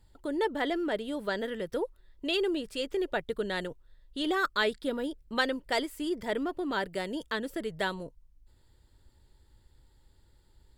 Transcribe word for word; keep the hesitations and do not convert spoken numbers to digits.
నాకున్న బలం మరియు వనరులతో నేను మీ చేతిని పట్టుకున్నాను, ఇలా ఐక్యమై, మనం కలిసి ధర్మపు మార్గాన్ని అనుసరిద్దాము.